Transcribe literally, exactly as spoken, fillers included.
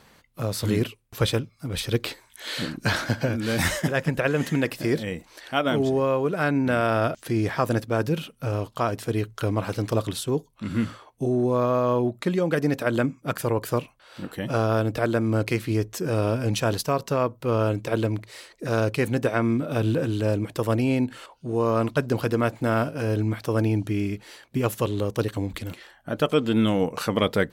صغير وفشل أبشرك لكن تعلمت منه كثير. هذا والآن في حاضنة بادر قائد فريق مرحلة انطلاق للسوق، وكل يوم قاعدين نتعلم أكثر وأكثر. أوكي. آه نتعلم كيفية آه إنشاء الستارت اب، آه نتعلم آه كيف ندعم المحتضنين ونقدم خدماتنا المحتضنين بأفضل طريقة ممكنة. أعتقد أنه خبرتك